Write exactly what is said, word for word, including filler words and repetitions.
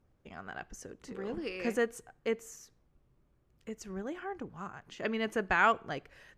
on that episode too. Really? Because it's it's it's really hard to watch. I mean, it's about like